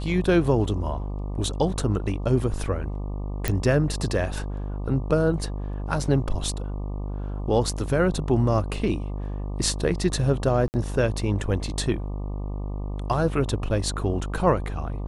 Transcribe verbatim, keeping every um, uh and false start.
Pseudo-Voldemort was ultimately overthrown, condemned to death and burnt as an impostor, whilst the veritable Marquis is stated to have died in thirteen twenty-two, either at a place called Korakai